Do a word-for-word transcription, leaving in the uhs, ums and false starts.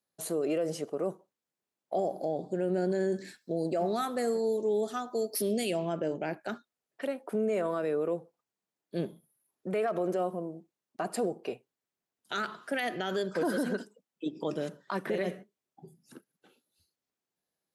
가수 이런 식으로? 어, 어. 그러면은 뭐 영화 배우로 하고 국내 영화 배우로 할까? 그래, 국내 영화 배우로. 응. 내가 먼저 그럼 맞춰볼게. 아, 그래. 나는 벌써 생각이 있거든. 아, 그래? 내가...